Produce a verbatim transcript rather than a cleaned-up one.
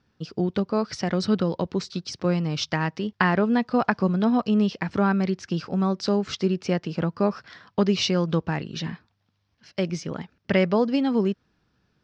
útokoch sa rozhodol opustiť Spojené štáty a rovnako ako mnoho iných afroamerických umelcov v štyridsiatych rokoch odišiel do Paríža v exile. Pre Baldwinovú